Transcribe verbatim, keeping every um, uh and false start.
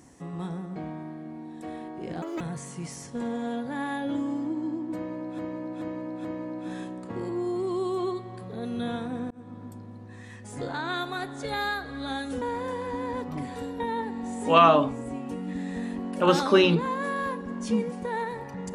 yang masih selalu ku kenal. Selamat jalan kekasih. Wow, that was clean.